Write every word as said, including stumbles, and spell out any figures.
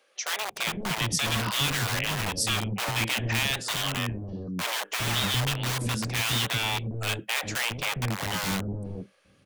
training camp when it's even hotter and it's, you really get pads on it. We're doing a little bit more physicality uh, at training camp and we're